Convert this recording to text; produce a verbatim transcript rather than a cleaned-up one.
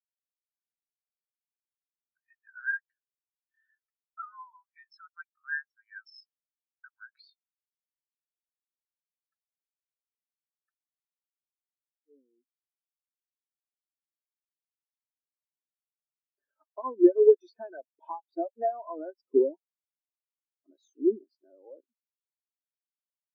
Interaction. Oh, okay, so it's like threads, I guess. That works. Hmm. Oh, Netherwort just kind of pops up now? Oh, that's cool. I'm assuming it's Netherwort.